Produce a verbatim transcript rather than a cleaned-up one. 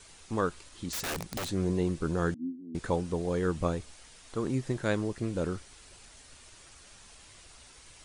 Mark, he said, using the name Bernard he called the lawyer by, don't you think I am looking better?